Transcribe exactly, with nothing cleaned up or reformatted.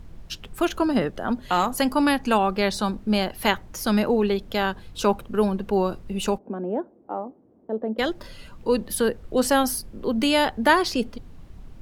Först kommer huden. Ja. Sen kommer ett lager som, med fett som är olika tjockt beroende på hur tjock man är. Ja. Helt enkelt. Och, så, och, sen, och det, där sitter